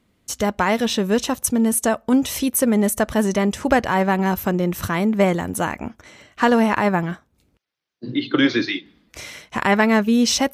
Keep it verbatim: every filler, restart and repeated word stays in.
Der bayerische Wirtschaftsminister und Vizeministerpräsident Hubert Aiwanger von den Freien Wählern sagen. Hallo, Herr Aiwanger. Ich grüße Sie. Herr Aiwanger, wie schätzen